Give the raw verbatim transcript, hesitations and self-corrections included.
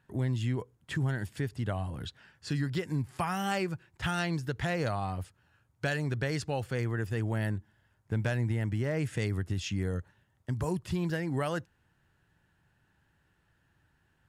wins you two hundred fifty dollars. So you're getting five times the payoff betting the baseball favorite if they win than betting the N B A favorite this year. And both teams, I think, relative.